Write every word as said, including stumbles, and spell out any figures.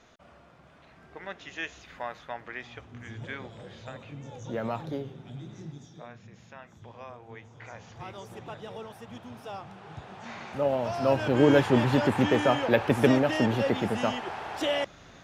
Comment tu sais s'il faut un soin blessure plus deux ou plus cinq? Il y a marqué. Ah, c'est cinq bras, ouais, il casse. Ah non, c'est pas bien relancé du tout ça. Non, non frérot, là je suis obligé de te clipper ça. La tête de ma mère, je suis obligé de te clipper ça.